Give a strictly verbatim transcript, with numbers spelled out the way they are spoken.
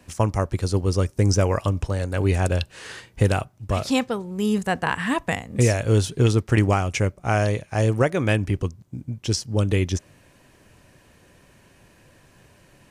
fun part because it was like things that were unplanned that we had to hit up. But I can't believe that that happened. Yeah, it was it was a pretty wild trip. I I recommend people just one day just